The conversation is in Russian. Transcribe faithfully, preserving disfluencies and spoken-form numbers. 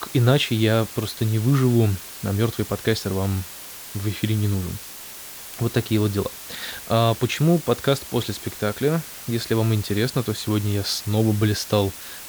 иначе я просто не выживу, а мертвый подкастер вам в эфире не нужен. Вот такие вот дела. А почему подкаст после спектакля? Если вам интересно, то сегодня я снова блистал